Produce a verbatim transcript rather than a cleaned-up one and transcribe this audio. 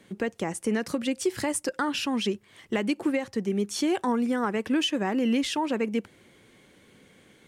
podcast et notre objectif reste inchangé, la découverte des métiers en lien avec le cheval et l'échange avec des